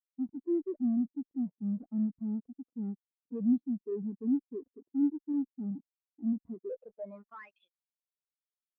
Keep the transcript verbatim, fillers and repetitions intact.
After further earnest discussions on the part of the church, the admission fee had been fixed at twenty-five cents, and the public had been invited.